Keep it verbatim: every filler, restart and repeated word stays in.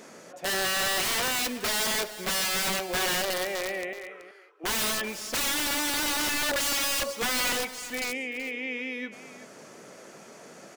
tendeth my way. When sorrows like sea